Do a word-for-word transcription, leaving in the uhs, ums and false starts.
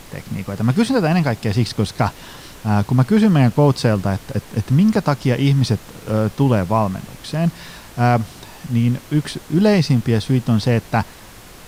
tekniikoita. Mä kysyn tätä ennen kaikkea siksi, koska ää, kun mä kysyn meidän coacheilta, että et, et minkä takia ihmiset ä, tulee valmennukseen, ää, niin yksi yleisimpiä syitä on se, että